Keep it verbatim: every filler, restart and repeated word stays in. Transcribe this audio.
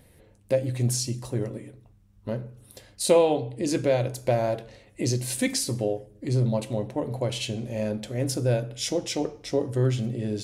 that you can see clearly, right? So is it bad? It's bad. Is it fixable? Is a much more important question. And to answer that, short, short, short version is